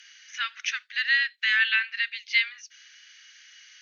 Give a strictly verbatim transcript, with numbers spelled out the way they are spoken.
Mesela bu çöpleri değerlendirebileceğimiz